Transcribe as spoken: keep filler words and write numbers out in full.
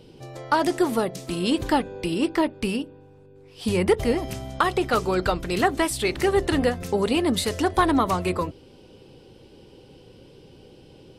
அதுக்கு வட்டி கட்டி கட்டி எதுக்கு? ஆர்டிகா கோல்ட் கம்பெனில பெஸ்ட் ரேட்க்கு வித்துருங்க. ஒரே நிமிஷத்துல பணமா வாங்கிக்கோங்க.